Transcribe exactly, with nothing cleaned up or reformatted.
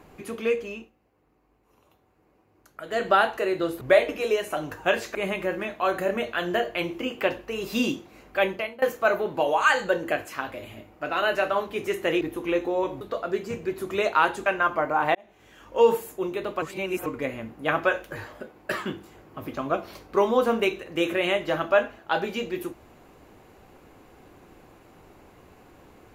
चुकले की अगर बात करें दोस्तों, बेड के लिए संघर्ष के हैं घर में, और घर में अंदर एंट्री करते ही कंटेंडर्स पर वो बवाल बनकर छा गए हैं। बताना चाहता हूं कि जिस तरीके बिचुकले को तो अभिजीत बिचुकले आ चुका ना पड़ रहा है, उफ, उनके तो पसीने नहीं छूट गए हैं। यहाँ पर माफी चाहूंगा, प्रोमोज हम देख देख रहे हैं जहां पर अभिजीत बिचुकले